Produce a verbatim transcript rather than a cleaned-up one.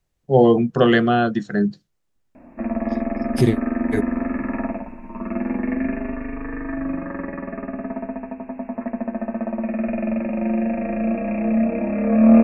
o un problema diferente. Creo